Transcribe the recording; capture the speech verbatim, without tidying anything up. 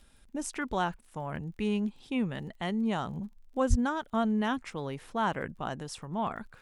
Mister Blackthorne, being human and young, was not unnaturally flattered by this remark,